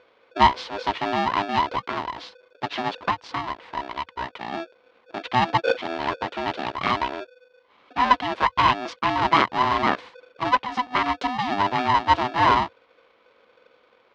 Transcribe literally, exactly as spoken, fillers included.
This was such a new idea to Alice that she was quite silent for a minute or two, which gave the pigeon the opportunity of adding, "You're looking for eggs, I know that well enough, and what does it matter to me whether you're a little girl?"